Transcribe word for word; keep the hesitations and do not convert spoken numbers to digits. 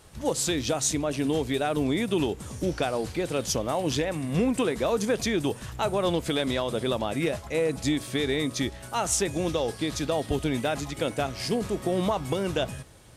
Você já se imaginou virar um ídolo? O karaokê tradicional já é muito legal e divertido. Agora no Filé Mignon da Vila Maria é diferente. A segunda Okê te dá a oportunidade de cantar junto com uma banda